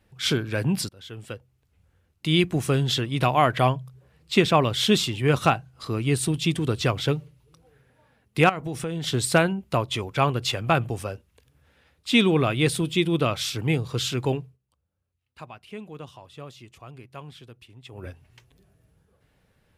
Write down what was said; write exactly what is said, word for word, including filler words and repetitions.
是人子的身份。第一部分是一到二章，介绍了施洗约翰和耶稣基督的降生。第二部分是三到九章的前半部分，记录了耶稣基督的使命和事工。他把天国的好消息传给当时的贫穷人。